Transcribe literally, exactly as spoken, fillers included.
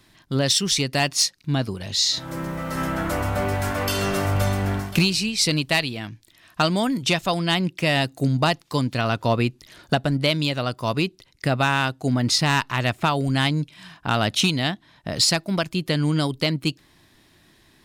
les societats madures. Crisi sanitària. El món ja fa un any que combat contra la Covid. La pandèmia de la Covid, que va començar ara fa un any a la Xina, s'ha convertit en un autèntic